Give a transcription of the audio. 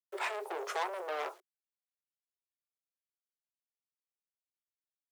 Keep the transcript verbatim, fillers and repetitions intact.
拍古装的呢？